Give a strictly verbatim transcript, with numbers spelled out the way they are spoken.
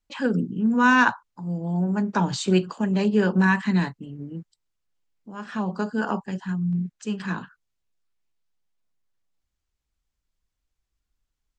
ถึงว่าอ๋อมันต่อชีวิตคนได้เยอะมากขนาดนี้ว่าเขาก็คือเอาไปทำจริงค่ะ